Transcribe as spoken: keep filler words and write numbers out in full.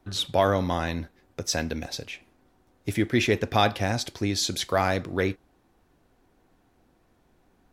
borrow mine, but send a message. If you appreciate the podcast, please subscribe, rate,